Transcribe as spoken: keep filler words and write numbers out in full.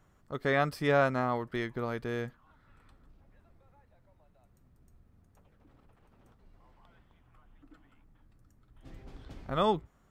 Okay, anti-air now would be a good idea. And oh